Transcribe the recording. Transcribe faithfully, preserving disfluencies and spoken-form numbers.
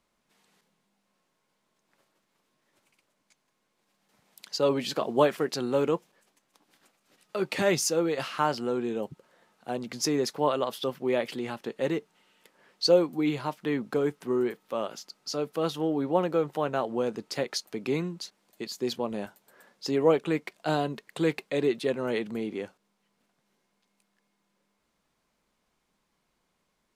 So we just got to wait for it to load up. Okay, so it has loaded up. And you can see there's quite a lot of stuff we actually have to edit. So we have to go through it first. So first of all, we want to go and find out where the text begins. It's this one here. So you right click and click edit generated media.